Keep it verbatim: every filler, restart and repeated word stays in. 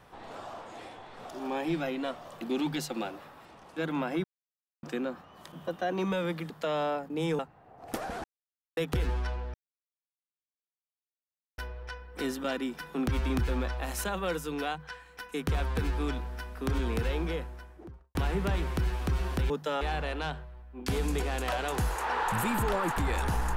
माही भाई ना गुरु के समान है। अगर माही होते ना पता नहीं मैं विकेटता नहीं हुआ, लेकिन इस बारी उनकी टीम पे मैं ऐसा बरसूंगा कि कैप्टन कूल कूल नहीं रहेंगे। माही भाई होता यार है ना, गेम दिखाने आ रहा हूँ। Vivo I P L